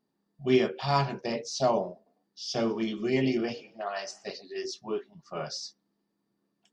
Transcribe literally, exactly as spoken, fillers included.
we are part of that soul, so we really recognize that it is working for us.